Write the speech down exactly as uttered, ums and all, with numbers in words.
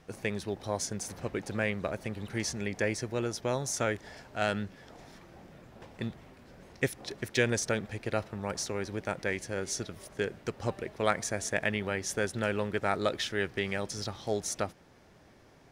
things will pass into the public domain, but I think increasingly data will as well. So um, in, if, if journalists don't pick it up and write stories with that data, sort of the, the public will access it anyway, so there's no longer that luxury of being able to sort of hold stuff